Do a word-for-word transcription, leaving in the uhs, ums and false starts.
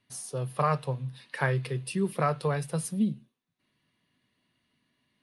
fraton, kaj ke tiu frato estas vi.